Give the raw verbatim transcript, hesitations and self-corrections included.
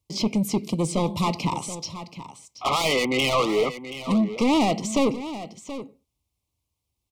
Chicken Soup for the Soul podcast. Hi, Amy. How are you? I'm good. So, so